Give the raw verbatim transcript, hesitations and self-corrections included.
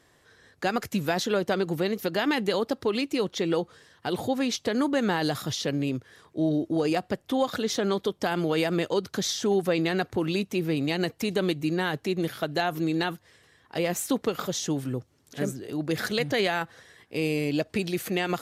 גם הכתיבה שלו הייתה מגוונת, וגם הדעות הפוליטיות שלו הלכו והשתנו במהלך השנים. הוא, הוא היה פתוח לשנות אותם, הוא היה מאוד קשוב, העניין הפוליטי ועניין עתיד המדינה, עתיד נכדיו, ניניו, היה סופר חשוב לו. אז הוא בהחלט היה אה, לפיד לפני המחנה.